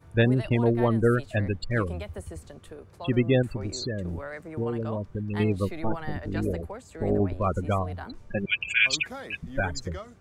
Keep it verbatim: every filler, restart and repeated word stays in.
Then came a wonder and a terror. She began to descend, rolling off the nave of Platform to the wheel, rolled by the gods, and faster.